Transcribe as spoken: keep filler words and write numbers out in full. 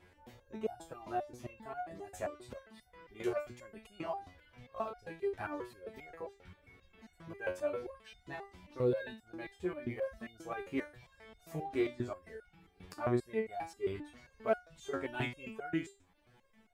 the gas pedal at the same time, and that's how it starts. You do have to turn the key on uh, to give power to the vehicle, but that's how it works. Now, throw that into the mix too, and you got things like here, full gauges on here, obviously a gas gauge, but circa nineteen thirties,